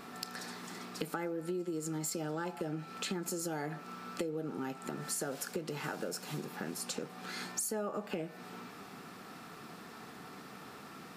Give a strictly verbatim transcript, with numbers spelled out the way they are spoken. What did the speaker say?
if I review these and I see I like them, chances are they wouldn't like them. So it's good to have those kinds of friends too. So, okay.